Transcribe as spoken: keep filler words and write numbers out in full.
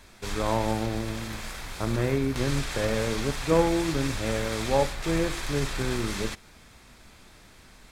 The wrong a maiden fair with golden hair walked swiftly through the